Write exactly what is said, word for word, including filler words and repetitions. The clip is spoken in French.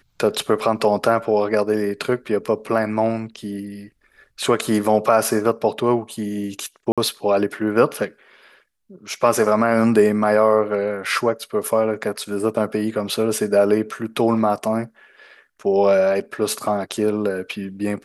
t'as- tu peux prendre ton temps pour regarder les trucs, puis il n'y a pas plein de monde qui, soit qui vont pas assez vite pour toi ou qui, qui te poussent pour aller plus vite. Fait que je pense que c'est vraiment un des meilleurs euh, choix que tu peux faire là, quand tu visites un pays comme ça, là, c'est d'aller plus tôt le matin pour euh, être plus tranquille, euh, puis bien